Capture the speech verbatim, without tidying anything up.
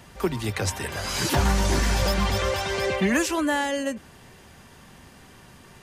Olivier Castel. Le journal